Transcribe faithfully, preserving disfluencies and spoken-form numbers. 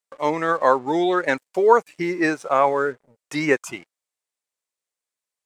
owner, our ruler, and fourth, he is our deity.